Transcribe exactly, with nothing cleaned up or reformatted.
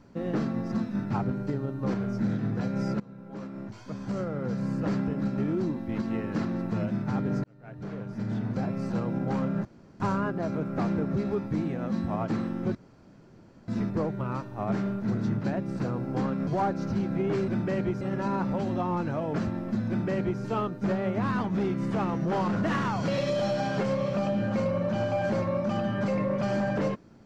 I've been feeling lonely since you met someone. For her, something new begins. But I've been stuck right here since she met someone. I never thought that we would be apart, but she broke my heart when she met someone. Watch T V, then maybe, and I hold on hope that maybe someday I'll meet someone. Now!